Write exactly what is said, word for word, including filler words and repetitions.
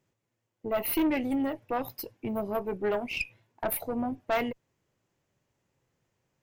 La Fémeline porte une robe blanche à froment pâle.